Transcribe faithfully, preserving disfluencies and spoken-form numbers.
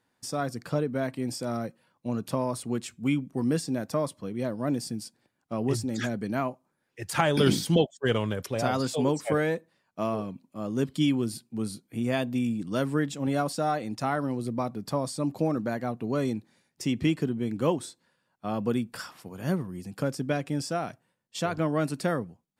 decides to cut it back inside on a toss, which we were missing that toss play. We hadn't run it since uh, what's his name had been out. And Tyler smoked Fred on that play. Tyler so smoked Fred. Um, uh, Lipke was was he had the leverage on the outside, and Tyron was about to toss some cornerback out the way, and T P could have been ghost, uh, but he for whatever reason cuts it back inside. Shotgun yeah. runs are terrible.